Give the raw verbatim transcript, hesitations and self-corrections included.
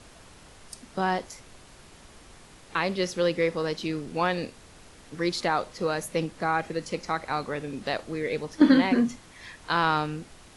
But I'm just really grateful that you, one, reached out to us. Thank God for the TikTok algorithm that we were able to connect. um,